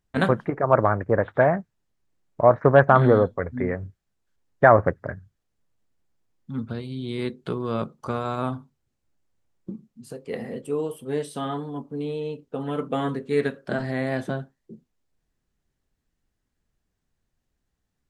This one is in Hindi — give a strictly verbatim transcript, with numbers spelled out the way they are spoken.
है ना। खुद की कमर बांध के रखता है और सुबह शाम हम्म जरूरत पड़ती है। हम्म, क्या हो सकता है? भाई ये तो आपका ऐसा क्या है जो सुबह शाम अपनी कमर बांध के रखता है ऐसा।